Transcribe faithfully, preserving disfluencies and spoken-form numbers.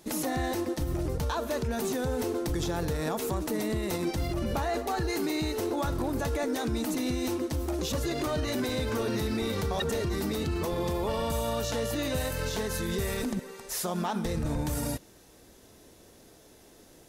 Avec le Dieu que j'allais enfanter, Jésus glorifie, glorifie, hors des limites. Oh, Jésus est, Jésus est, sans m'amener nous.